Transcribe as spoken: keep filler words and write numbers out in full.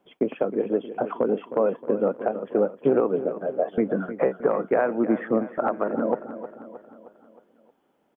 که شاگردش از خودش با استعدادتر باشه و جلو بزنه. میدونم ادعاگر بود ایشون، اولین